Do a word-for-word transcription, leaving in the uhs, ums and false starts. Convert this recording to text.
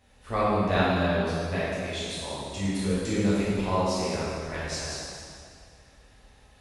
Problem down there was the Bactriaceans' fault, due to a do-nothing policy of their predecessor.